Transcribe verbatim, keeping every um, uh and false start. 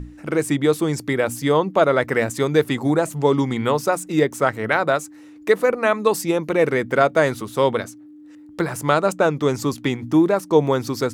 recibió su inspiración para la creación de figuras voluminosas y exageradas que Fernando siempre retrata en sus obras, plasmadas tanto en sus pinturas como en sus